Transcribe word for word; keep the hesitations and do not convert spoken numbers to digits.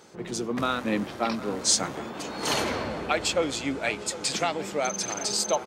because of a man named Vandal Savage. I chose U eight to travel throughout time to stop